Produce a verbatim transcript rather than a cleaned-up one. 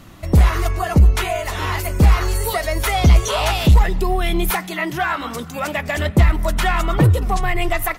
Don't do any sakilan drama. Muntu anga gano time for drama. I'm looking for my nigga